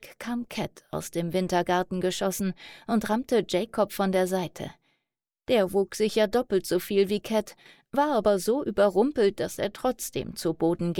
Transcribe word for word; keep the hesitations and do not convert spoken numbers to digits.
kam Cat aus dem Wintergarten geschossen und rammte Jacob von der Seite. Der wog sicher doppelt so viel wie Cat, war aber so überrumpelt, dass er trotzdem zu Boden ging.